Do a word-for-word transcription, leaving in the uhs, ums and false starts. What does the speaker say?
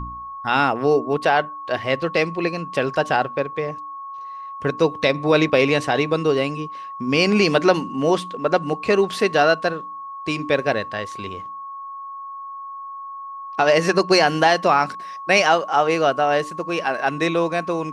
हाँ, वो वो चार है तो टेम्पू, लेकिन चलता चार पैर पे है। फिर तो टेम्पू वाली पहेलियां सारी बंद हो जाएंगी। मेनली मतलब मोस्ट मतलब मुख्य रूप से ज्यादातर तीन पैर का रहता है इसलिए। अब ऐसे तो कोई अंधा है तो आंख नहीं। अब अब एक बताओ, ऐसे तो कोई अ- अंधे लोग हैं तो